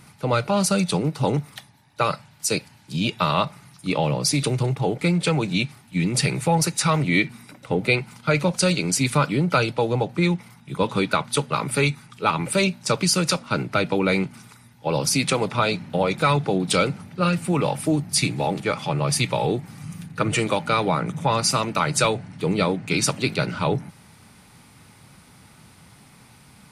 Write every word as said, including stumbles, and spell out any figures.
同埋巴西總統達席爾瓦，而俄羅斯總統普京將會以遠程方式參與。普京係國際刑事法院逮捕嘅目標，如果佢踏足南非，南非就必須執行逮捕令。俄羅斯將會派外交部長拉夫羅夫前往約翰內斯堡。金磚國家橫跨三大洲，擁有幾十億人口。